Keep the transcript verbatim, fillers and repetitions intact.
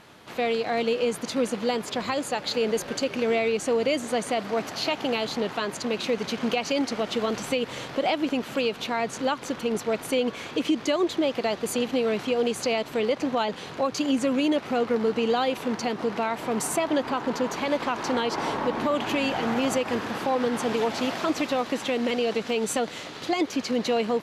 Very early is the tours of Leinster House actually in this particular area, so it is, as I said, worth checking out in advance to make sure that you can get into what you want to see, but everything free of charge, lots of things worth seeing. If you don't make it out this evening, or if you only stay out for a little while, R T E's Arena programme will be live from Temple Bar from seven o'clock until ten o'clock tonight, with poetry and music and performance and the R T E Concert Orchestra and many other things, so plenty to enjoy.